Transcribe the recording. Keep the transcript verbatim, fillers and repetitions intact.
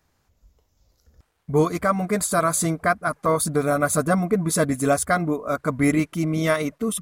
Bu Ika, mungkin secara singkat atau sederhana saja mungkin bisa dijelaskan Bu, eh, kebiri kimia itu